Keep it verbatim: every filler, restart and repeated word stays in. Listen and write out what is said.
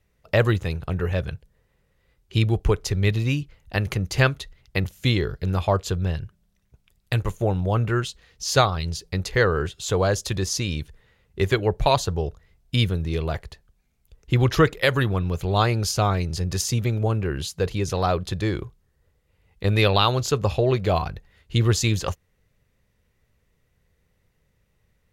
everything under heaven. He will put timidity and contempt and fear in the hearts of men, and perform wonders, signs, and terrors so as to deceive, if it were possible, even the elect. He will trick everyone with lying signs and deceiving wonders that he is allowed to do. In the allowance of the holy God, he receives a